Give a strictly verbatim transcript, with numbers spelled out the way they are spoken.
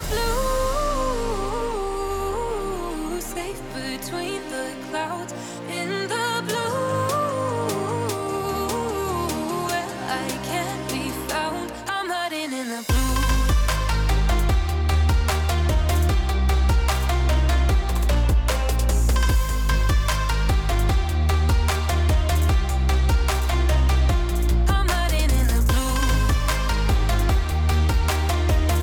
Blue, safe between the clouds in the blue, where I can't be found. I'm hiding in the blue.